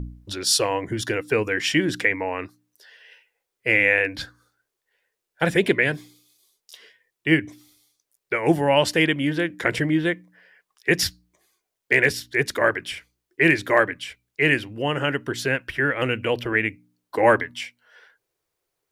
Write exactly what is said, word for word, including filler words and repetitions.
song "Who's Gonna Fill Their Shoes" came on, and I had to think it, man, dude. The overall state of music, country music, it's man, it's it's garbage. It is garbage. It is one hundred percent pure, unadulterated garbage.